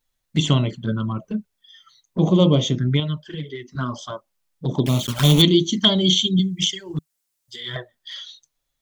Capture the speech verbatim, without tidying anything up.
Bir sonraki dönem artık. Okula başladım. Bir yandan tır ehliyetini alsam okuldan sonra. Hani böyle iki tane işin gibi bir şey olur bence yani.